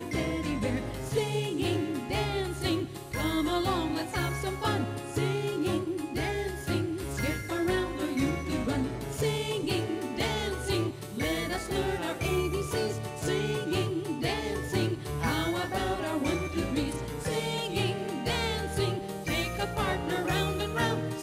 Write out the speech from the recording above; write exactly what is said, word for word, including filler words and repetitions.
Teddy bear, singing, dancing. Come along, let's have some fun. Singing, dancing, skip around or you could run. Singing, dancing, let us learn our A B Cs. Singing, dancing, how about our one, two, threes? Singing, dancing, take a partner round and round.